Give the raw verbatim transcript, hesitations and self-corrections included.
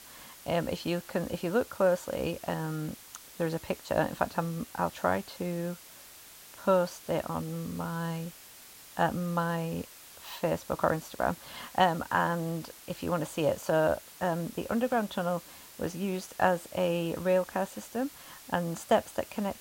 Um, if you can, if you look closely, um, there's a picture. In fact, I'm, I'll try to post it on my uh, my Facebook or Instagram. Um, and if you want to see it, so um, the underground tunnel was used as a railcar system, and steps that connect